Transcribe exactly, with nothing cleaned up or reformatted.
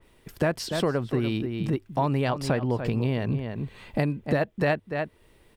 If that's, that's sort of, sort the, of the, the on the outside, on the outside looking, looking in, in, and that that that